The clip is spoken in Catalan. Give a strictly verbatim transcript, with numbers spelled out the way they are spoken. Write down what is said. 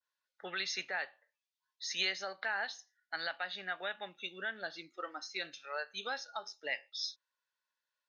Publicitat: si és el cas, en la pàgina web on figuren les informacions relatives als plecs.